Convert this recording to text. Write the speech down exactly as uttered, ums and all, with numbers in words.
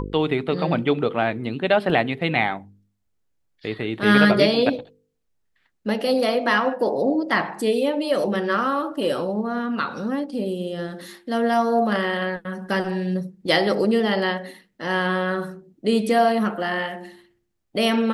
tôi thì tôi không hình Ừ. dung được là những cái đó sẽ làm như thế nào. Thì thì thì cái đó À, bạn biết không ta? giấy mấy cái giấy báo cũ tạp chí á, ví dụ mà nó kiểu ờ, mỏng á, thì ờ, lâu lâu mà cần, giả dụ như là là à, đi chơi hoặc là đem